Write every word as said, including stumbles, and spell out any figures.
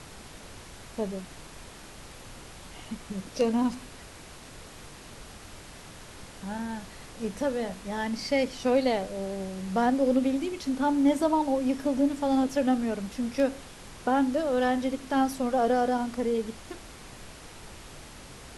Tabii. Canım. Ha, e, tabii yani şey şöyle e, ben de onu bildiğim için tam ne zaman o yıkıldığını falan hatırlamıyorum. Çünkü ben de öğrencilikten sonra ara ara Ankara'ya gittim.